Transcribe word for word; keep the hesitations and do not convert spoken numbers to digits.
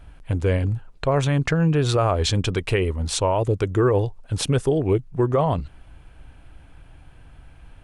And then Tarzan turned his eyes into the cave and saw that the girl and Smith Oldwood were gone.